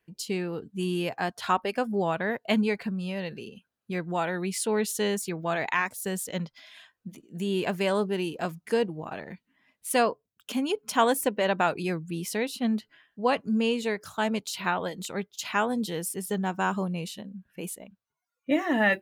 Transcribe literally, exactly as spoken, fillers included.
to the uh, topic of water and your community, your water resources, your water access, and th- the availability of good water. So, can you tell us a bit about your research and what major climate challenge or challenges is the Navajo Nation facing? Yeah,